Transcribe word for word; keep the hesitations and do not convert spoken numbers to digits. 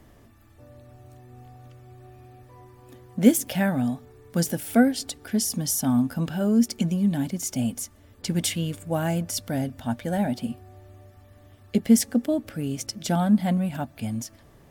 This carol was the first Christmas song composed in the United States to achieve widespread popularity. Episcopal priest John Henry Hopkins